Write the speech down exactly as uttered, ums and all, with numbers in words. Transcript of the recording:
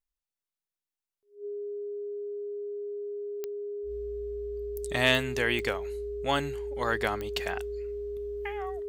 And there you go, one origami cat.